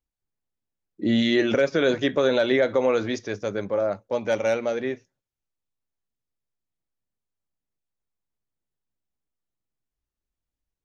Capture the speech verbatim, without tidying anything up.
¿Y el resto de los equipos en la liga, cómo los viste esta temporada? Ponte al Real Madrid.